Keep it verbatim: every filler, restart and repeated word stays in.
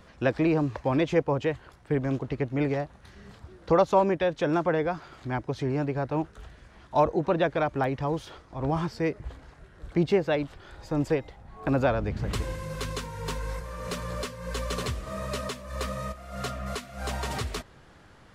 Luckily हम पौने छः पहुँचे, फिर भी हमको टिकट मिल गया है। थोड़ा सौ मीटर चलना पड़ेगा, मैं आपको सीढ़ियाँ दिखाता हूँ, और ऊपर जाकर आप लाइट हाउस और वहाँ से पीछे साइड सनसेट का नज़ारा देख सकते हैं।